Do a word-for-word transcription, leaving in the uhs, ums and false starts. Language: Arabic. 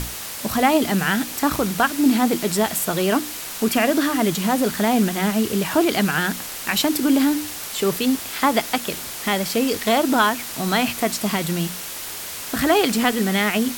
وخلايا الأمعاء تأخذ بعض من هذه الأجزاء الصغيرة وتعرضها على جهاز الخلايا المناعي اللي حول الأمعاء عشان تقول لها شوفي هذا أكل، هذا شيء غير ضار وما يحتاج تهاجميه. فخلايا الجهاز المناعي